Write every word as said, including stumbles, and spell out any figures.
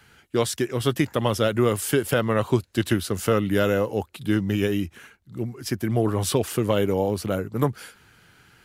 Jag skri- och så tittar man så här, du har femhundrasjuttio tusen följare och du är med i, sitter i morgonsoffer varje dag och sådär. Men de,